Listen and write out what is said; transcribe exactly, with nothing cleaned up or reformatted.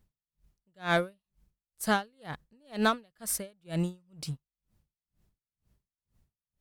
gare, talia, ne ɛnam na ɛka saa aduane yi ho di.